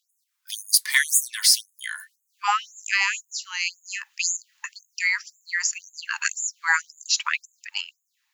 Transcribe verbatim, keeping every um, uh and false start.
his parents in their senior? Well, I actually, yeah, three or four years after that, that's where I launched my company.